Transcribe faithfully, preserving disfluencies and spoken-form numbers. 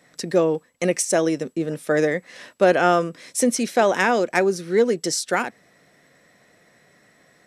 to go and excel even further. But um, since he fell out, I was really distraught.